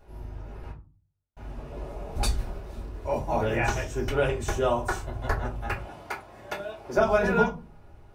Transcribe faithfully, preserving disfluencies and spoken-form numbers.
Oh, great. Yeah, it's a great shot. Is that what it's